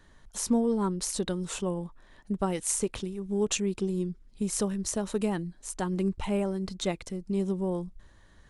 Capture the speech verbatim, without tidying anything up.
A small lamp stood on the floor, and by its sickly, watery gleam he saw himself again, standing pale and dejected near the wall.